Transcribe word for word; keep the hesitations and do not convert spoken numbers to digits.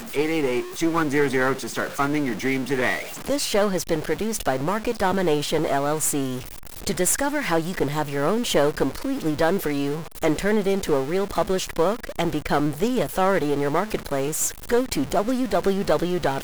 eight eight eight, two one zero zero to start funding your dream today. This show has been produced by Market Domination, L L C. To discover how you can have your own show completely done for you and turn it into a real published book and become the authority in your marketplace, go to w w w dot